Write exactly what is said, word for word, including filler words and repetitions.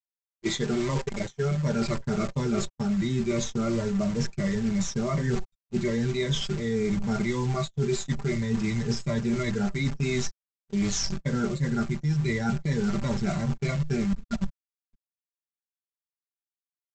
hicieron una operación para sacar a todas las pandillas, todas las bandas que habían en este barrio, y hoy en día eh, el barrio más turístico de Medellín está lleno de grafitis, es, pero, o sea, grafitis de arte de verdad, o sea, arte, arte de verdad.